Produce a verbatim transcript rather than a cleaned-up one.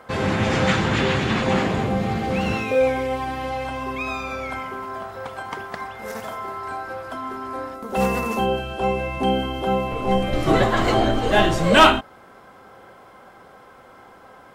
That is not